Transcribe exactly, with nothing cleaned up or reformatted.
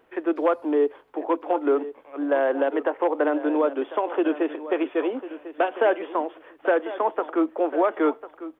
de droite, mais pour reprendre le, la, la métaphore d'Alain Benoît de centre et de périphérie, bah, ça a du sens. Ça a du sens parce que qu'on voit que